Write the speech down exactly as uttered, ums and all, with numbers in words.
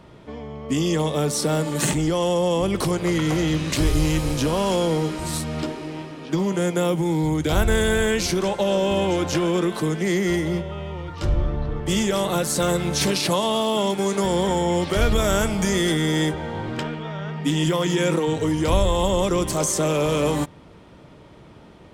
بیا اصلا خیال کنیم که اینجاست، دونه نبودنش رو آجر کنیم. بیا اصلا چشامونو ببندیم، بیا یه رویا رو تصور